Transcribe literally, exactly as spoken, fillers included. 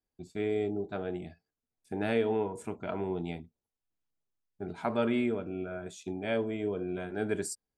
ألفين وتمانية في نهائي أمم أفريقيا عموما يعني. الحضري ولا الشناوي ولا نادر الس-